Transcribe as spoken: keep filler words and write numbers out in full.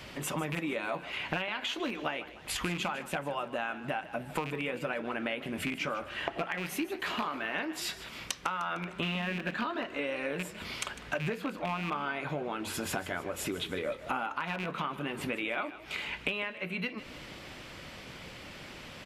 and saw my video, and I actually like screenshotted several of them that uh, for videos that I want to make in the future. But I received a comment, um, and the comment is, uh, this was on my, hold on just a second, let's see which video, uh, I have no confidence video, and if you didn't,